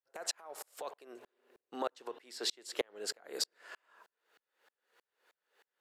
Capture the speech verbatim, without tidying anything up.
That's how fucking much of a piece of shit scammer this guy is.